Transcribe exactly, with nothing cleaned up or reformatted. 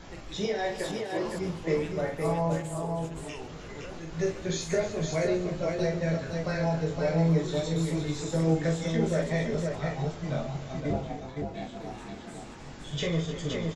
Gee, I can fake like oh, there's stress of wedding and stuff like that. Just plan out this wedding is just so because she was like, hey, like, hey, you know, change the change.